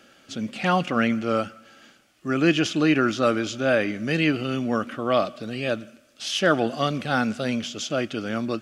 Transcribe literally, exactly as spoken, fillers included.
encountering the religious leaders of his day, many of whom were corrupt, and he had several unkind things to say to them, but